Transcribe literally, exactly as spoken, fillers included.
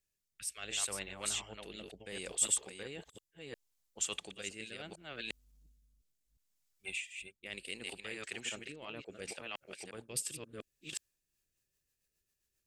بس معلش ثواني، هو انا هحط قلنا كوبايه قصاد كوبايه، هي قصاد كوبايتين لبن أنا- ماشي، يعني كأن كوبايه كريم شانتيه وعليها كوبايه لبن وكوبايه باستري.